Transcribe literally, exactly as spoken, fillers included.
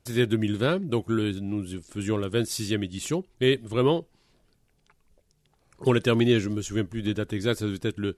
C'était deux mille vingt, donc le, nous faisions la vingt-sixième édition. Et vraiment, on l'a terminé, je ne me souviens plus des dates exactes, ça devait être le